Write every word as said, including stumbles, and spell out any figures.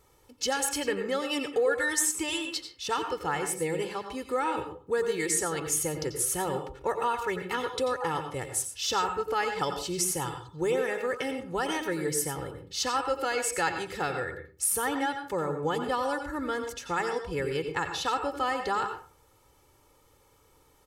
Just hit a million orders stage? Shopify's there to help you grow. Whether you're selling scented soap or offering outdoor outfits, Shopify helps you sell. Wherever and whatever you're selling, Shopify's got you covered. Sign up for a one dollar per month trial period at Shopify dot com.